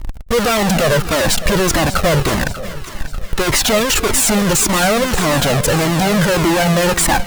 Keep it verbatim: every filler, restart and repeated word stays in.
We'll dine together first. Peter's got a club dinner. They exchanged what seemed a smile of intelligence, and then Dean heard the young man accept,